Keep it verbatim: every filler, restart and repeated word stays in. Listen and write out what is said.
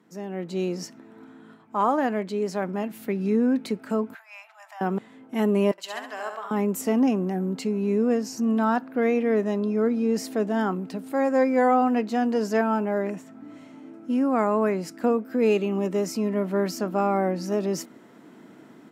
energies. All energies are meant for you to co-create with them, and the agenda behind sending them to you is not greater than your use for them to further your own agendas there on earth. You are always co-creating with this universe of ours that is